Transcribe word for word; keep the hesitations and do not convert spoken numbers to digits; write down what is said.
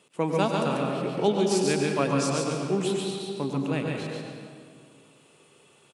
From that time, he always lived by the side of horses on the plains.